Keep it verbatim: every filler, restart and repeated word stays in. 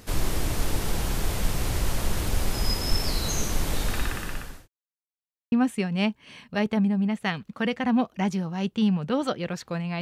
いますよね。ワイタミの皆さん、これからもラジオ ワイティー もどうぞよろしくお願いします。